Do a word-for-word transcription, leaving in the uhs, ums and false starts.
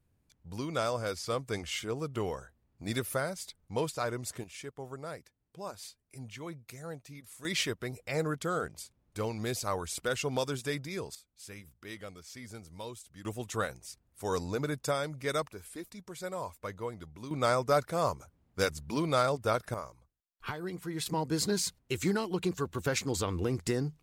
Blue Nile has something she'll adore. Need it fast? Most items can ship overnight. Plus, enjoy guaranteed free shipping and returns. Don't miss our special Mother's Day deals. Save big on the season's most beautiful trends. For a limited time, get up to fifty percent off by going to Blue Nile dot com. That's Blue Nile dot com. Hiring for your small business? If you're not looking for professionals on LinkedIn,